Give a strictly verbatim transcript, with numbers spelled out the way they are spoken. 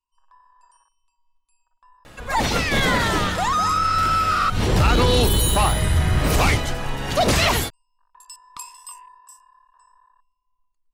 Battle five. Fight!